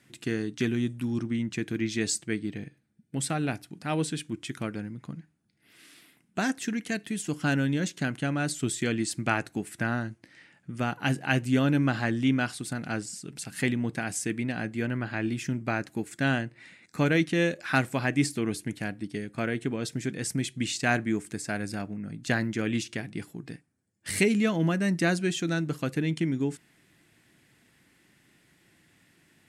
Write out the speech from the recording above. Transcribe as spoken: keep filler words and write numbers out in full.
که جلوی دوربین چطوری جست بگیره، مسلط بود، حواسش بود چی کار داره میکنه. بعد شروع کرد توی سخنرانیاش کم کم از سوسیالیسم بد گفتن و از ادیان محلی، مخصوصا از مثلا خیلی متعصبین ادیان محلیشون بد گفتن، کارهایی که حرف و حدیث درست میکرد دیگه، کارهایی که باعث میشد اسمش بیشتر بیفته سر زبونای، جنجالیش کرد یه خورده. خیلی‌ها اومدن جذبش شدن به خاطر اینکه میگفت